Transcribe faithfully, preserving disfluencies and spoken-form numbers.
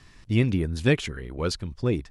The Indians' victory was complete.